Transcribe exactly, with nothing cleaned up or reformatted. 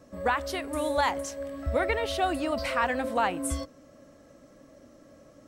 Ratchet Roulette. We're gonna show you a pattern of lights.